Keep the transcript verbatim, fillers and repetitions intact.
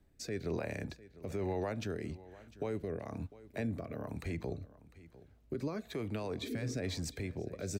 see the land of the Wurundjeri, Woiwurrung and Bunurong people. We'd like to acknowledge First Nations people as the